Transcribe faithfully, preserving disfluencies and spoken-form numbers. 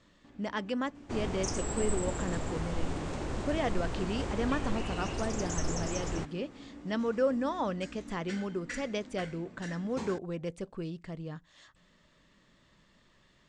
na angĩ matiendete kwĩrwo kana kuonererio. Kũrĩ andũ akiri arĩa matahotaga kwaria handũ harĩ andũ aingĩ, na mũndũ no oneke tarĩ mũndũ ũtendete andũ kana mũndũ wendete kwĩikaria.